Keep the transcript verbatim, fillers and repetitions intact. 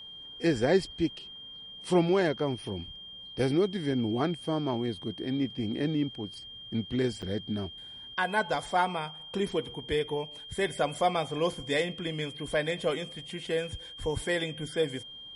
As I speak, from where I come from, there's not even one farmer who has got anything, any imports in place right now. Another farmer, Clifford Kupeko, said some farmers lost their implements to financial institutions for failing to service.